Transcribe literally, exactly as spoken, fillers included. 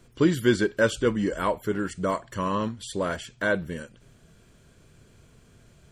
please visit s w outfitters dot com slash advent.